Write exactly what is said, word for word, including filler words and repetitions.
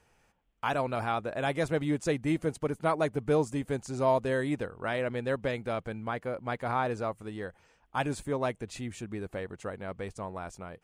I don't know how that, and I guess maybe you would say defense, but it's not like the Bills' defense is all there either, right? I mean, they're banged up, and Micah Micah Hyde is out for the year. I just feel like the Chiefs should be the favorites right now based on last night.